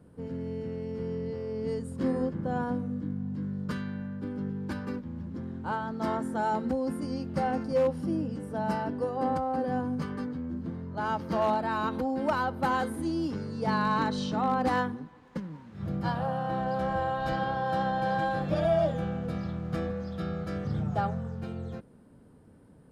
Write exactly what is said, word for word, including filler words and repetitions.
Escuta a nossa música que eu fiz agora. Lá fora a rua vazia chora. Ah, hey. Dá um